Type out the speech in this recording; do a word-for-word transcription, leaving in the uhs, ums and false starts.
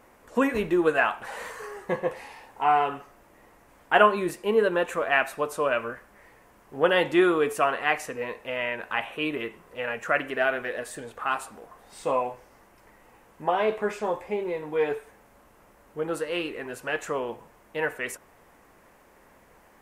completely do without. um, I don't use any of the Metro apps whatsoever. When I do, it's on accident, and I hate it, and I try to get out of it as soon as possible. So, my personal opinion with Windows eight and this Metro interface,